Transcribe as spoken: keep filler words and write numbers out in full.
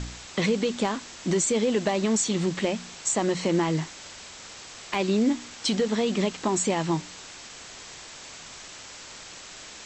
Rebecca, de serrer le bâillon s'il vous plaît, ça me fait mal. Aline, tu devrais y penser avant.